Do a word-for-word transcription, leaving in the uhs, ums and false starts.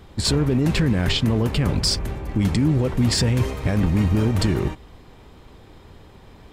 We serve in international accounts. We do what we say, and we will do.